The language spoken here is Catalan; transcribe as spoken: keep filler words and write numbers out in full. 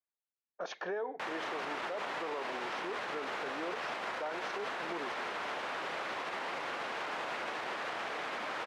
Es creu que és resultat de l'evolució d'anteriors danses morisques.